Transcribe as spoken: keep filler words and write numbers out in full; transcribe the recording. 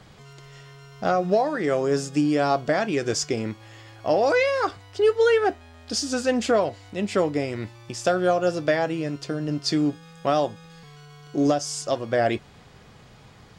Uh, Wario is the uh, baddie of this game. Oh yeah! Can you believe it? This is his intro. Intro game. He started out as a baddie and turned into, well, less of a baddie.